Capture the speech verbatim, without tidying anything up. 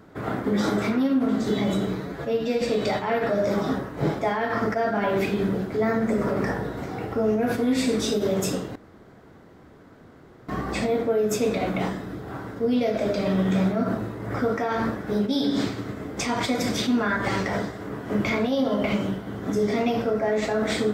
স্থানীয় মুরগি ভাজি। এই যে সেটা, আর কত কি। তার খোকা বাড়ি ফিরবে, ক্লান্ত খোকা। কুমড়ো ফুল শুকিয়ে গেছে, ঝরে পড়েছে ডাটা। ওই লতাটানি যেন খোকা দিদি। ঝাপসা চোখে মা তাকায়। উঠানে উঠানে যেখানে খোকার সব